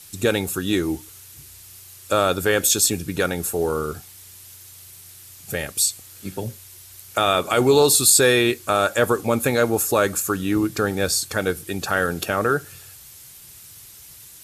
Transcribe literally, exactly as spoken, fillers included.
gunning for you. Uh, the vamps just seem to be gunning for vamps. People. Uh, I will also say, uh, Everett, one thing I will flag for you during this kind of entire encounter,